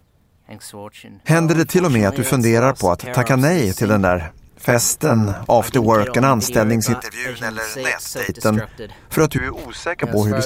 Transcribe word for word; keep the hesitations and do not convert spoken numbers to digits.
Händer det till och med att du funderar på att tacka nej till den där festen, after work, en anställningsintervjun eller nätdejten för att du är osäker på hur du